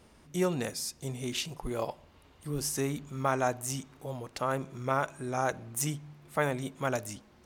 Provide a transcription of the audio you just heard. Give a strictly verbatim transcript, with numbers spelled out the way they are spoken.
illness in Haitian Creole. You will say maladie one more time, maladie. Finally, maladie.